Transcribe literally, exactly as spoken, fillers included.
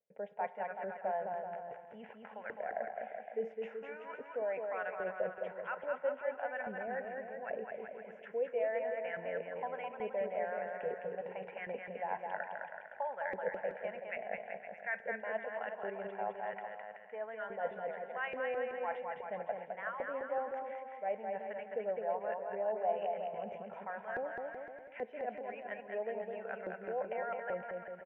perspective of the East Polar Bear. This true story chronicles the travel adventures of an American boy, his toy bear and his family, culminating with their narrow escape from the Titanic disaster. Polar, or Titanic Bear, describes their magical Edwardian childhood, sailing on legendary liners, watching the Panama Canal being built, riding the funicular railway in Monte Carlo, catching a brief and thrilling view of a real airplane